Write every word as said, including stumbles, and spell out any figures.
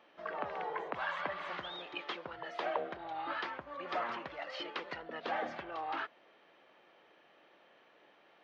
Spend some money if you wanna see more. Me body girl, shake it on the dance floor.